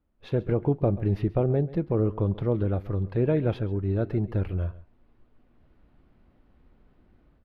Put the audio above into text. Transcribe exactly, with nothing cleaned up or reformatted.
Se preocupan principalmente por el control de la frontera y la seguridad interna.